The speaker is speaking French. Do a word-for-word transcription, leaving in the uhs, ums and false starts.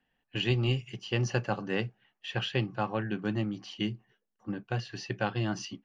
Gêné, Étienne s'attardait, cherchait une parole de bonne amitié, pour ne pas se séparer ainsi.